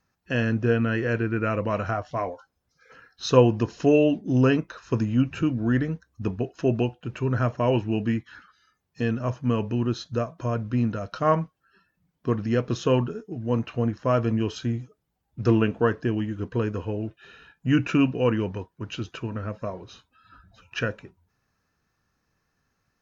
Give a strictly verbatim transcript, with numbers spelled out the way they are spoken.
and then I edited out about a half hour. So the full link for the YouTube reading, the book, full book, the two and a half hours, will be in alpha male buddhist dot podbean dot com. Go to the episode one twenty-five and you'll see the link right there where you can play the whole YouTube audiobook, which is two and a half hours. So check it.